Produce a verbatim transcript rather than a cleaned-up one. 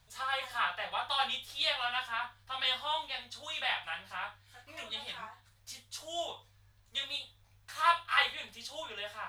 ใช่ค่ะแต่ว่าตอนนี้เที่ยงแล้วนะคะทำไมห้องยังชุ่ยแบบนั้นคะหนูยังเห็นทิชชู่ยังมีคราบไออยู่ในทิชชู่อยู่เลยค่ะ